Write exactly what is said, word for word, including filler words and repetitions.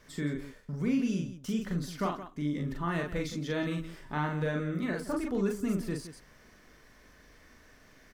to really deconstruct the entire patient journey. And um, you know, some people listening to this